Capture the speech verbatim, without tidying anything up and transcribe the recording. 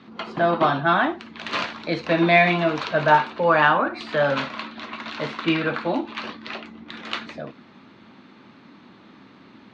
Stove on high. It's been marinating about four hours, so it's beautiful. So